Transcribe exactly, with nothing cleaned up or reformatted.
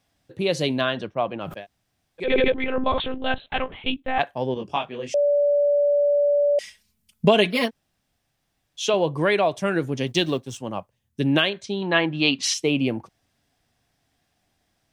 The P S A nines are probably not bad. three hundred bucks or less, I don't hate that, although the population. But again, so a great alternative, which I did look this one up, the nineteen ninety-eight Stadium.